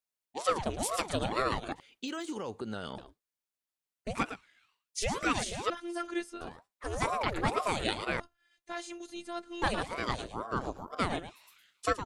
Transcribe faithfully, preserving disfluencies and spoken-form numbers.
이런 식으로 하고 끝나요. 제가 항상 그랬어. 항상 다시 무슨 이상한 흥미가